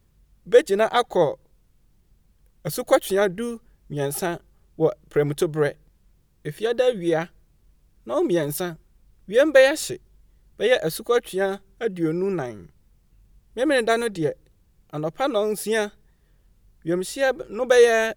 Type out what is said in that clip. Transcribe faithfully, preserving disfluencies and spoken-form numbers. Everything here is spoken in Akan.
bɛgyina akɔ asukɔtwea du mmiɛnsa wɔ prɛmtoberɛ. Efiada awia na mmiɛnsa, wiem bɛyɛ hye, bɛyɛ asukɔtwea aduonu nan. Memene da no deɛ, anɔpa nɔnsia, wiemhyia no bɛyɛ